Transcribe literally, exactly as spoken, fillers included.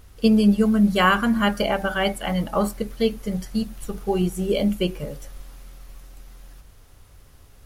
In den jungen Jahren hatte er bereits einen ausgeprägten Trieb zur Poesie entwickelt.